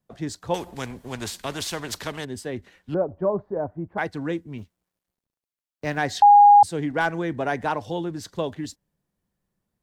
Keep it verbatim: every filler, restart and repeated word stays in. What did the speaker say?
his coat when, when the other servants come in and say, look, Joseph, he tried to rape me. And I, so he ran away, but I got a hold of his cloak. Here's